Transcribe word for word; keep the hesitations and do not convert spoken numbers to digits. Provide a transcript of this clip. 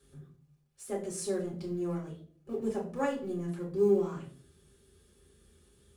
said the servant demurely, but with a brightening of her blue eye.